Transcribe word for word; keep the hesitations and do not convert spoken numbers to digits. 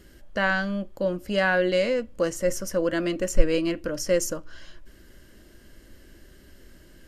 tan confiable, pues eso seguramente se ve en el proceso.